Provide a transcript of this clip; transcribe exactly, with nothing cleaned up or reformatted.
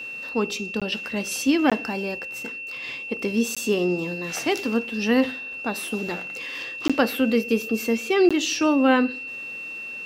Очень тоже красивая коллекция. Это весенняя у нас. Это вот уже посуда. Ну, посуда здесь не совсем дешевая.